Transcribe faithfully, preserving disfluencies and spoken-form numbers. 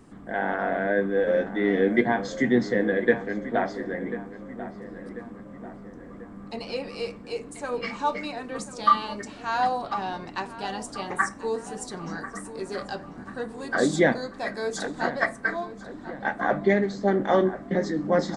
Uh, the, the, we have students in uh, different classes. I mean. And it, it, it, so help me understand how um, Afghanistan's school system works. Is it a privileged uh, yeah. group that goes to private school? Uh, Afghanistan um, has one system.